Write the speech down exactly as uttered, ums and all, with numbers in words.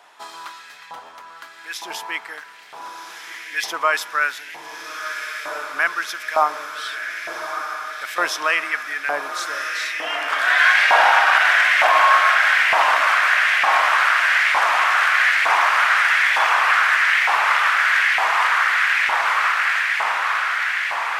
Mister Speaker, Mister Vice President, members of Congress, the First Lady of the United States.